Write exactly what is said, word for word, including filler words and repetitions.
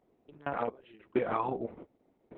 Nina abajijwe aho